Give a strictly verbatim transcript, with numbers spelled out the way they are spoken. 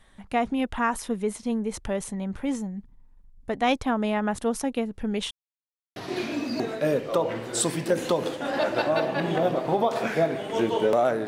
gave me a pass for visiting this person in prison, but they tell me I must also get permission. Eh, top, Sofitel top.